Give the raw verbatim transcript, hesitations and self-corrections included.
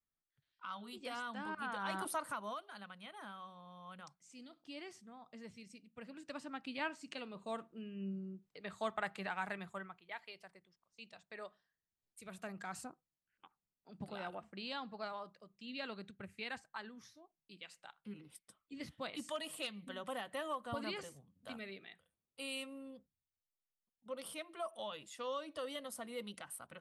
Y ya Agüita, un poquito. ¿Hay que está. usar jabón a la mañana o no? Si no quieres, no. Es decir, si, por ejemplo, si te vas a maquillar, sí que a lo mejor mm, mejor para que agarre mejor el maquillaje y echarte tus cositas. Pero si vas a estar en casa, no. Un poco de agua Claro. fría, un poco de agua o tibia, lo que tú prefieras, al uso y ya está. Y listo. Y Y después, por ejemplo, para, te hago acá una ¿podrías? Dime, pregunta. dime. Em, por ejemplo, hoy, yo hoy todavía no salí de mi casa, pero